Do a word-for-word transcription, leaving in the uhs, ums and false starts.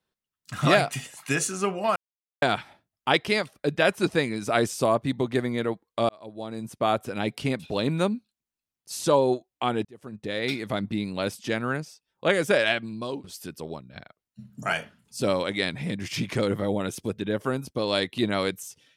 Yeah. Like, this is a one. Yeah. I can't, that's the thing is I saw people giving it a, a, a one in spots and I can't blame them. So on a different day, if I'm being less generous, like I said, at most it's a one and a half. Right. So again, hand your cheat code if I want to split the difference, but like, you know, it's,